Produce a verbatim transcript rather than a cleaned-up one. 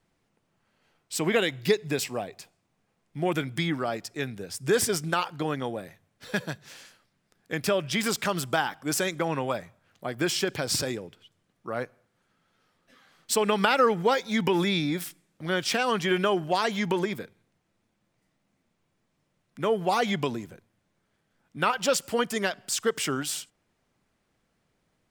So we got to get this right more than be right in this. This is not going away. Until Jesus comes back, this ain't going away. Like this ship has sailed, right? So no matter what you believe, I'm going to challenge you to know why you believe it. Know why you believe it. Not just pointing at scriptures,